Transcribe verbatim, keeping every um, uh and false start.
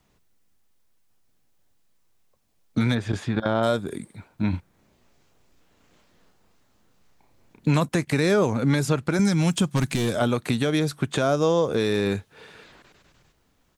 Necesidad. mm, No te creo, me sorprende mucho porque a lo que yo había escuchado, eh,